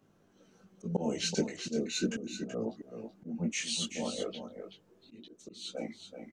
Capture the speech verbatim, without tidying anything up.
The boy still stood still, and when she smiled, he did the same thing.